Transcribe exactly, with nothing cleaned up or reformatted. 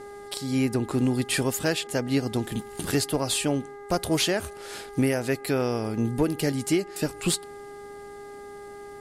qui est donc nourriture fraîche, établir donc une restauration pas trop chère, mais avec euh, une bonne qualité, faire tout